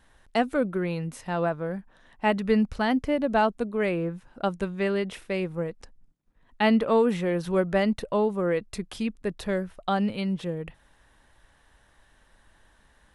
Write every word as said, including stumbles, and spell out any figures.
Evergreens, however, had been planted about the grave of the village favorite, and osiers were bent over it to keep the turf uninjured.